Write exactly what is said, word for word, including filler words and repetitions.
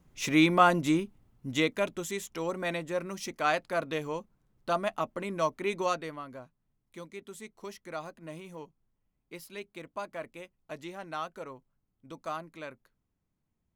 ਸ੍ਰੀਮਾਨ ਜੀ, ਜੇਕਰ ਤੁਸੀਂ ਸਟੋਰ ਮੈਨੇਜਰ ਨੂੰ ਸ਼ਿਕਾਇਤ ਕਰਦੇ ਹੋ, ਤਾਂ ਮੈਂ ਆਪਣੀ ਨੌਕਰੀ ਗੁਆ ਦੇਵਾਂਗਾ ਕਿਉਂਕਿ ਤੁਸੀਂ ਖੁਸ਼ ਗ੍ਰਾਹਕ ਨਹੀਂ ਹੋ, ਇਸ ਲਈ ਕਿਰਪਾ ਕਰਕੇ ਅਜਿਹਾ ਨਾ ਕਰੋ ਦੁਕਾਨ ਕਲਰਕ